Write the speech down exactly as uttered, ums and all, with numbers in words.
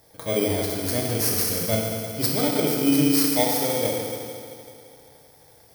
otherwise to his uncle sister. But he's one of those musics also that